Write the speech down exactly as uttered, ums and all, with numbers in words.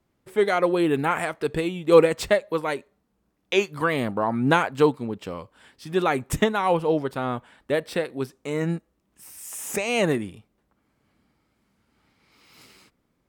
figure out a way to not have to pay you. Yo, that check was like eight grand, bro. I'm not joking with y'all. She did like ten hours overtime. That check was insanity.